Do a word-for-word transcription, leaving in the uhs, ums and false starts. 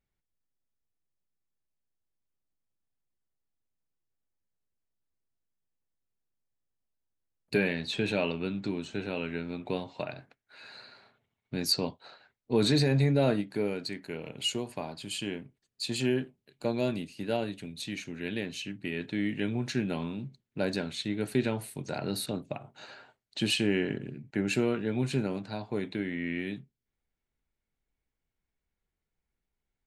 对，缺少了温度，缺少了人文关怀。没错，我之前听到一个这个说法，就是其实刚刚你提到的一种技术，人脸识别，对于人工智能来讲是一个非常复杂的算法。就是比如说人工智能，它会对于